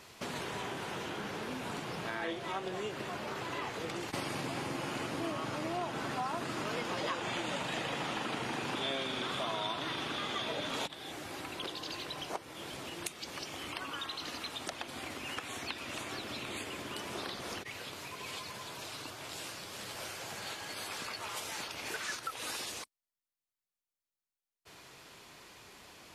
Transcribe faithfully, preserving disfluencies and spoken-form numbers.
อีกอันนึงนี่หนึ่งสอง